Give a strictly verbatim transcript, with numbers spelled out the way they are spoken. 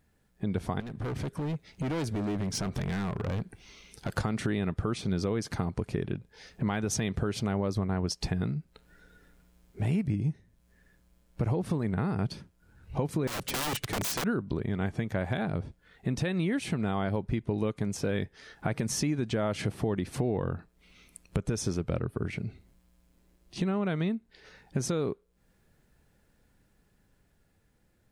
and define it perfectly, you'd always be leaving something out, right? A country and a person is always complicated. Am I the same person I was when I was ten? Maybe, but hopefully not. Hopefully I've changed considerably, and I think I have. In ten years from now, I hope people look and say, I can see the Josh of forty-four, but this is a better version. Do you know what I mean? And so